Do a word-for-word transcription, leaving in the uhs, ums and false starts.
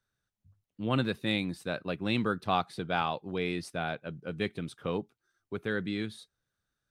one of the things that like Laneberg talks about ways that a, a victims cope with their abuse.